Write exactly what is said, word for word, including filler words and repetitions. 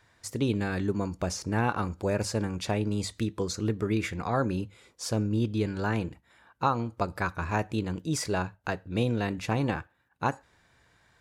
na lumampas na ang puwersa ng Chinese People's Liberation Army sa median line, ang pagkakahati ng isla at mainland China, at